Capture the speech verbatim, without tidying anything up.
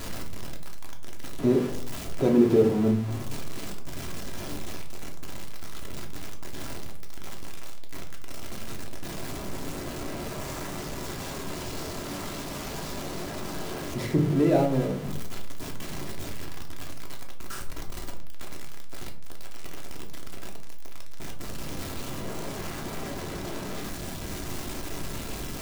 تعملي كده كمان. ليه يا عم؟